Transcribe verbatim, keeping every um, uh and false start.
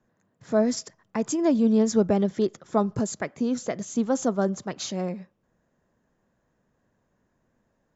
First, I think the unions will benefit from perspectives that the civil servants might share